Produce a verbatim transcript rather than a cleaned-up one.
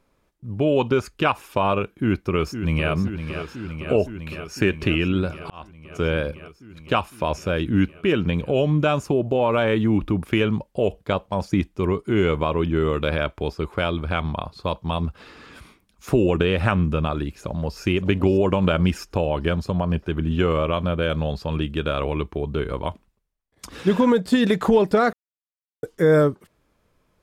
både skaffar utrustningen, utrustningen och ser till att eh, skaffa sig utbildning. Om den så bara är YouTube-film och att man sitter och övar och gör det här på sig själv hemma. Så att man får det i händerna liksom och se, begår de där misstagen som man inte vill göra när det är någon som ligger där och håller på att döva. Nu kommer en tydlig call to action. Eh,